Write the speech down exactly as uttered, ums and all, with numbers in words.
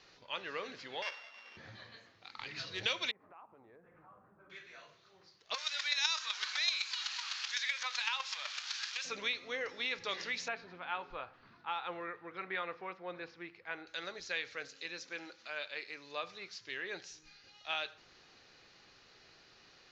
On your own if you want. Actually, nobody's stopping you. There'll be the Alpha course. Oh, there'll be an Alpha with me. Who's going to come to Alpha? Listen, we we're, we have done three sessions of Alpha, uh, and we're we're going to be on our fourth one this week. And and let me say, friends, it has been a, a, a lovely experience. Uh,